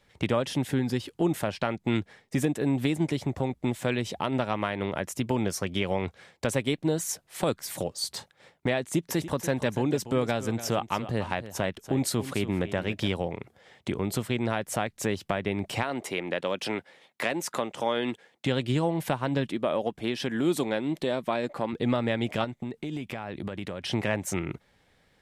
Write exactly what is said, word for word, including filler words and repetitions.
Die Deutschen fühlen sich unverstanden. Sie sind in wesentlichen Punkten völlig anderer Meinung als die Bundesregierung. Das Ergebnis? Volksfrust. Mehr als siebzig Prozent der Bundesbürger sind zur Ampelhalbzeit unzufrieden mit der Regierung. Die Unzufriedenheit zeigt sich bei den Kernthemen der Deutschen. Grenzkontrollen. Die Regierung verhandelt über europäische Lösungen. Derweil kommen immer mehr Migranten illegal über die deutschen Grenzen.